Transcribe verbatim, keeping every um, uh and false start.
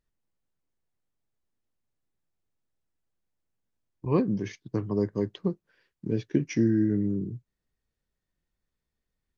Ouais, bah, je suis totalement d'accord avec toi. Mais est-ce que tu,